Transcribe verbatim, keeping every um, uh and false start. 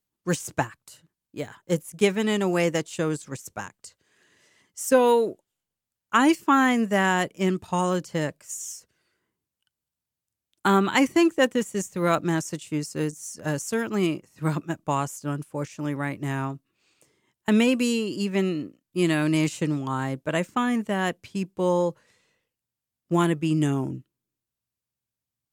respect. Yeah, it's given in a way that shows respect. So I find that in politics, um, I think that this is throughout Massachusetts, uh, certainly throughout Boston, unfortunately, right now, and maybe even, you know, nationwide. But I find that people want to be known.